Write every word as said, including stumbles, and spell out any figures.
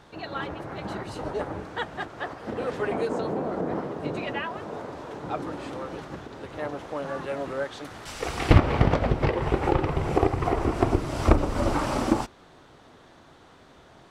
You get lightning pictures? Yeah. Doing pretty good so far. Did you get that one? I'm pretty sure of it. The camera's pointing in that general direction.